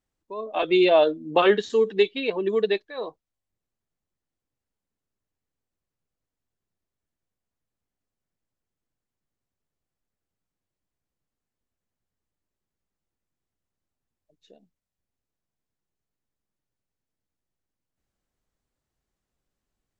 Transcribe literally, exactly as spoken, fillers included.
वो अभी bird suit देखी, हॉलीवुड देखते हो? अच्छा।